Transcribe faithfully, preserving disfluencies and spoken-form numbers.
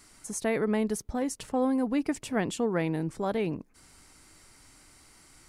The state remained displaced following a week of torrential rain and flooding.